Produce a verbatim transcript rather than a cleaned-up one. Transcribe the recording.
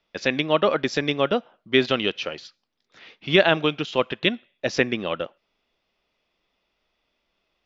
ascending order or descending order based on your choice. Here I am going to sort it in ascending order.